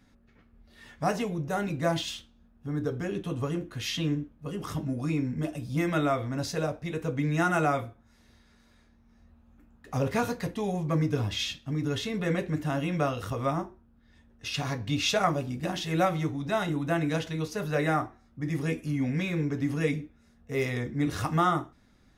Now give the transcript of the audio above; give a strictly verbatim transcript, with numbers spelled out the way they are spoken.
ואז יהודה ניגש ומדבר איתו דברים קשים, דברים חמורים, מאיים עליו, מנסה להפיל את הבניין עליו. אבל ככה כתוב במדרש. המדרשים באמת מתארים בהרחבה שהגישה והגיגש אליו יהודה, יהודה ניגש ליוסף, זה היה בדברי איומים, בדברי אה, מלחמה.